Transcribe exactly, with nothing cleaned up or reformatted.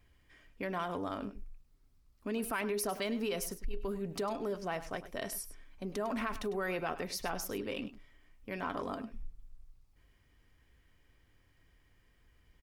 you're not alone. When you find yourself envious of people who don't live life like this and don't have to worry about their spouse leaving, you're not alone.